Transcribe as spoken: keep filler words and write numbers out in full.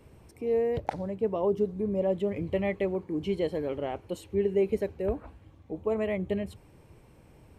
इसके होने के बावजूद भी मेरा जो इंटरनेट है वो टू जी जैसा चल रहा है। आप तो स्पीड देख ही सकते हो, ऊपर मेरा इंटरनेट